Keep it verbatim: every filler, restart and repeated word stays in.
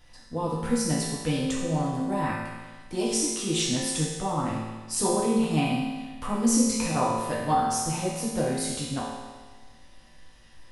While the prisoners were being torn on the rack, the executioner stood by, sword in hand, promising to cut off at once the heads of those who did not